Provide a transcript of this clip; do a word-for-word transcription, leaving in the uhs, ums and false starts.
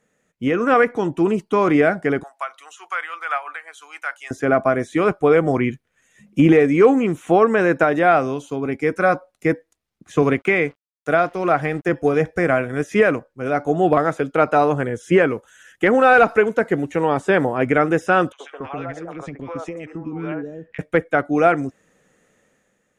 Y él una vez contó una historia que le compartió un superior de la orden jesuita a quien se le apareció después de morir y le dio un informe detallado sobre qué, tra- qué, sobre qué trato la gente puede esperar en el cielo, ¿verdad? Cómo van a ser tratados en el cielo, que es una de las preguntas que muchos nos hacemos. Hay grandes santos que nos hablan de ese espectacular.